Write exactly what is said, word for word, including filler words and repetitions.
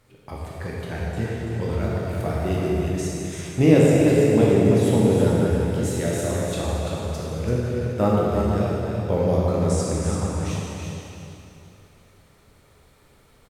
Afrika kenti olarak ifade edebiliriz. Ne yazık ki Mali'nin son dönemlerdeki siyasal çalkantılarından dolayı Bamako nasibini almış.